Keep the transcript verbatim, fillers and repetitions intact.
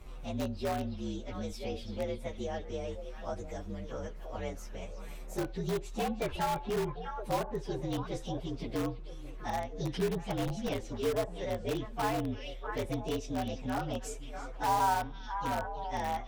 and then join the administration, whether it's at the R B I or the government or, or elsewhere. So to the extent that some of you thought this was an interesting thing to do, uh, including some engineers who gave us a very fine presentation on economics, uh, you know, uh,